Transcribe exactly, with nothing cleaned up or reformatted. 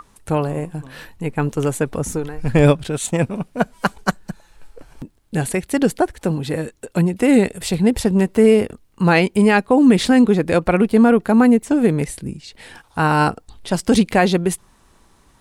poli a někam to zase posune. Jo, přesně, no. Já se chci dostat k tomu, že oni ty všechny předměty mají i nějakou myšlenku, že ty opravdu těma rukama něco vymyslíš. A často říkáš, že bys